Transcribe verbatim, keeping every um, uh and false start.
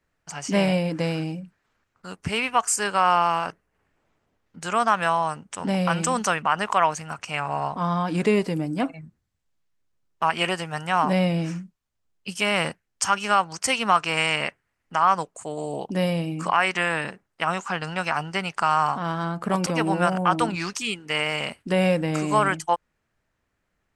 사실. 네, 네, 그 베이비박스가 늘어나면 좀 안 좋은 네. 점이 많을 거라고 생각해요. 아, 예를 들면요? 네. 아, 예를 들면요. 네, 이게 자기가 무책임하게 낳아놓고 그 네. 아이를 양육할 능력이 안 되니까 아, 그런 어떻게 보면 경우. 아동 유기인데 네, 그거를 네.